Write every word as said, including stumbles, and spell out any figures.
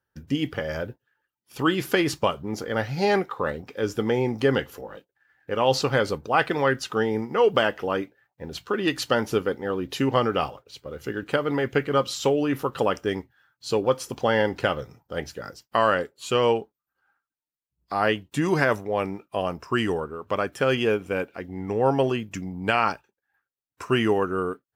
D-pad, three face buttons, and a hand crank as the main gimmick for it. It also has a black and white screen, no backlight, and is pretty expensive at nearly two hundred dollars. But I figured Kevin may pick it up solely for collecting. So what's the plan, Kevin? Thanks, guys. All right, so I do have one on pre-order, but I tell you that I normally do not pre-order